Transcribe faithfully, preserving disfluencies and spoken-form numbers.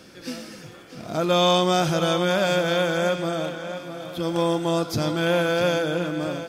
علا محرم من تو با ماتم من